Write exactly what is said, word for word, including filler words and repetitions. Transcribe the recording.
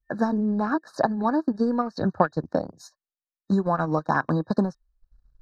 the next and one of the most important things you want to look at when you're picking this